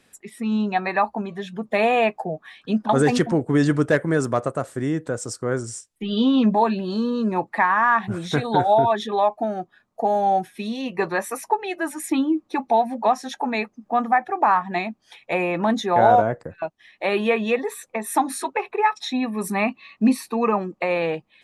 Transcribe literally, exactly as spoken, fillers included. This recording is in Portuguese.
Sim, a melhor comida de boteco. Então Mas é tem tipo comida de boteco mesmo, batata frita, essas coisas. sim, bolinho, carne, jiló, jiló com, com fígado, essas comidas assim que o povo gosta de comer quando vai pro bar, né? É, mandioca, Caraca. é, e aí eles é, são super criativos, né? Misturam é,